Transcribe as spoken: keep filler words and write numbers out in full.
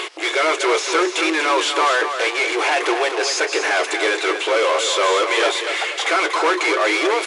You got off to a thirteen and oh start, and yet you had to win the second half to get into the playoffs. So, I mean, it's, it's kind of quirky. Are you a